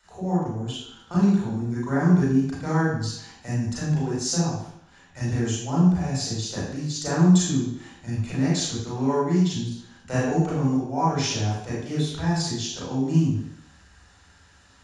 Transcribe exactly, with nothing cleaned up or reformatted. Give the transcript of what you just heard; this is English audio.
corridors honeycombing the ground beneath the gardens and the temple itself. And there's one passage that leads down to and connects with the lower regions that open on the water shaft that gives passage to Omin.